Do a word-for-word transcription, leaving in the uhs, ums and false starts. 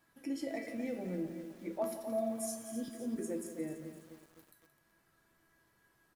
Schriftliche Erklärungen, die oftmals nicht umgesetzt werden.